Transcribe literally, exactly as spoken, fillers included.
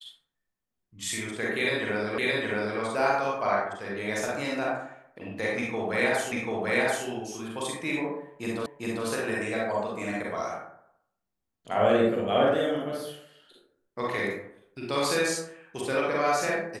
Si usted quiere, yo le doy, yo le doy los datos para que usted llegue a esa tienda, un técnico vea su, vea su, su dispositivo y entonces, y entonces le diga cuánto tiene que pagar. A ver, a ver, dígame más. Ok, entonces usted lo que va a hacer